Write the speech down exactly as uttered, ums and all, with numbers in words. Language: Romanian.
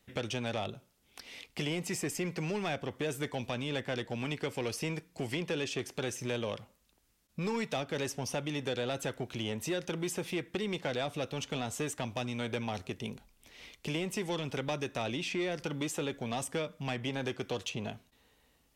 per generală. Clienții se simt mult mai apropiați de companiile care comunică folosind cuvintele și expresiile lor. Nu uita că responsabilii de relația cu clienții ar trebui să fie primii care află atunci când lansezi campanii noi de marketing. Clienții vor întreba detalii și ei ar trebui să le cunoască mai bine decât oricine.